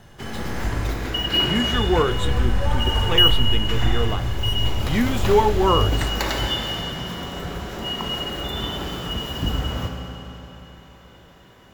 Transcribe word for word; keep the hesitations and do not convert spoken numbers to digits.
Use your words to, do, to declare some things over your life. Use your words.